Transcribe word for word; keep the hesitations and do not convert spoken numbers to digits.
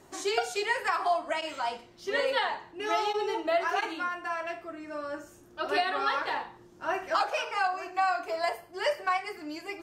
She she does that whole rave like she does that no, raving and meditating. I like banda, I like corridos. Okay, I, like I don't rock. like that. I like okay, no, we no, okay, let's let's minus the music.